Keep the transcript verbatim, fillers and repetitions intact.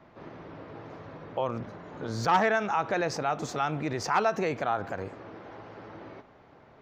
और ज़ाहिरन आका अलैहिस्सलातु वस्सलाम की रिसालत का इकरार करे।